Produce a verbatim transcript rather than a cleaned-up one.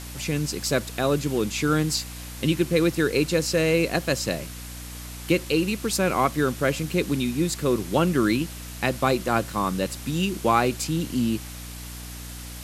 options accept eligible insurance, and you can pay with your H S A, F S A. Get eighty percent off your impression kit when you use code WONDERY at Byte dot com. That's B Y T E